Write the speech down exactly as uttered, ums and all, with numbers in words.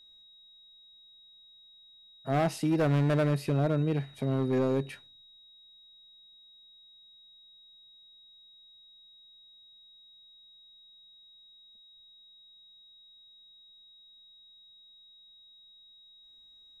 Ah, sí, también me la mencionaron, mira, se me olvidó de hecho.